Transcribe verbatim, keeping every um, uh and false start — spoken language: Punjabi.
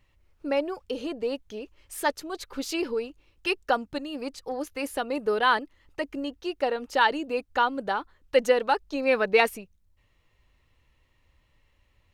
ਮੈਨੂੰ ਇਹ ਦੇਖ ਕੇ ਸੱਚਮੁੱਚ ਖੁਸ਼ੀ ਹੋਈ ਕੀ ਕੰਪਨੀ ਵਿੱਚ ਉਸ ਦੇ ਸਮੇਂ ਦੌਰਾਨ ਤਕਨੀਕੀ ਕਰਮਚਾਰੀ ਦੇ ਕੰਮ ਦਾ ਤਜਰਬਾ ਕਿਵੇਂ ਵਧਿਆ ਸੀ।